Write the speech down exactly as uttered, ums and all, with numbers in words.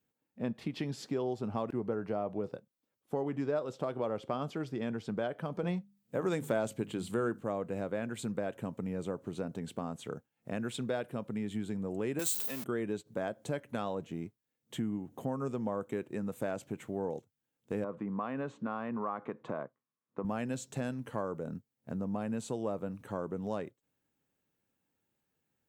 and teaching skills and how to do a better job with it. Before we do that, let's talk about our sponsors, the Anderson Bat Company. Everything Fast Pitch is very proud to have Anderson Bat Company as our presenting sponsor. Anderson Bat Company is using the latest and greatest bat technology to corner the market in the fast pitch world. They have the minus nine Rocket Tech, the minus ten Carbon, and the minus eleven Carbon Light.